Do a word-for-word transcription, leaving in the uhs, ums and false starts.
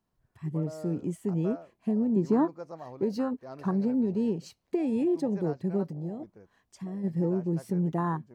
받을 수 있으니 행운이죠. 요즘 경쟁률이 십 대 일 정도 되거든요. 잘 배우고 있습니다.